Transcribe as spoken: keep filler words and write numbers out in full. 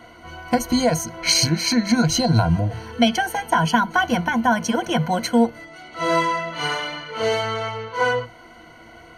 S B S 时事热线栏目，每周三早上八点半到九点播出。